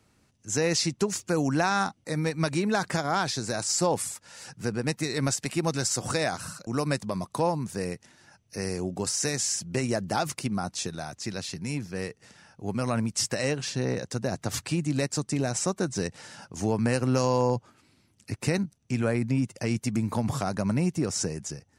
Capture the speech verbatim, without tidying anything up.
זה שיתוף פעולה, הם מגיעים להכרה שזה הסוף, ובאמת הם מספיקים עוד לשוחח. הוא לא מת במקום, והוא גוסס בידיו כמעט של האציל השני, והוא אומר לו, אני מצטער שאתה יודע, התפקיד אילץ אותי לעשות את זה. והוא אומר לו, כן, אילו הייתי, הייתי במקומך, גם אני הייתי עושה את זה.